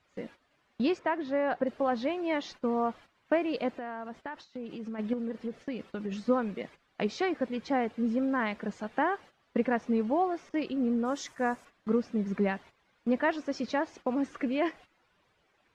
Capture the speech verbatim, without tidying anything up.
Есть также предположение, что фейри — это восставшие из могил мертвецы, то бишь зомби. А еще их отличает неземная красота, прекрасные волосы и немножко грустный взгляд. Мне кажется, сейчас по Москве